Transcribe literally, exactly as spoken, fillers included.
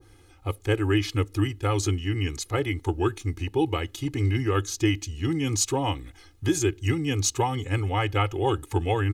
A federation of three thousand unions fighting for working people by keeping New York State union strong. Visit union strong N Y dot org for more information.